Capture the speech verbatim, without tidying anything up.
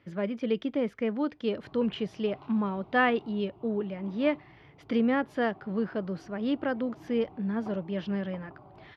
Производители китайской водки, в том числе Маотай и У Лянье, стремятся к выходу своей продукции на зарубежный рынок.